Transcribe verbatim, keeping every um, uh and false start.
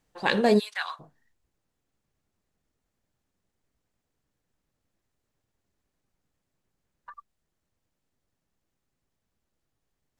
Khoảng bao nhiêu độ?